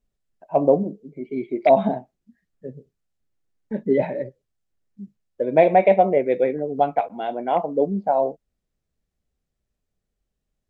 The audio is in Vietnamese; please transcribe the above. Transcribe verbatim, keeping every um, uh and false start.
Không đúng thì thì, thì to. Dạ. Tại vì mấy mấy cái vấn đề về bảo hiểm nó cũng quan trọng mà mình nói không đúng sau.